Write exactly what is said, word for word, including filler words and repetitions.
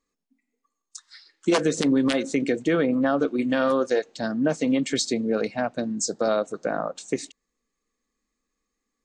The other thing we might think of doing, now that we know that um, nothing interesting really happens above about fifty